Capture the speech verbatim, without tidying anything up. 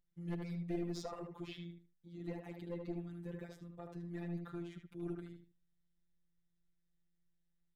नवीन बेमिसाल खुशी yeli اکی لٹہِ مندر گژھنہٕ پتہٕ میانہِ خٲہشہِ پوٗرٕ گٔیہِ